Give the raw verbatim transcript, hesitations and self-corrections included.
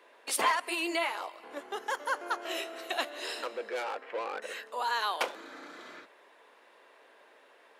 He's happy now. I'm the Godfather. Wow.